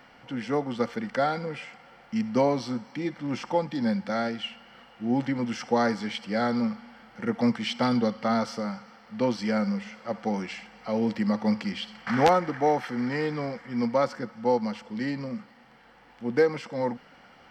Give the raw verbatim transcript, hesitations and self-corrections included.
dos Jogos Africanos e doze títulos continentais, o último dos quais este ano, reconquistando a taça doze anos após a última conquista. No handebol feminino e no basquetebol masculino, podemos com orgulho